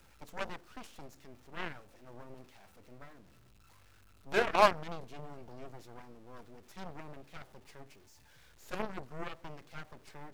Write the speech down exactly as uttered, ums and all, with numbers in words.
It's whether Christians can thrive in a Roman Catholic environment. There are many genuine believers around the world who attend Roman Catholic churches. Some who grew up in the Catholic Church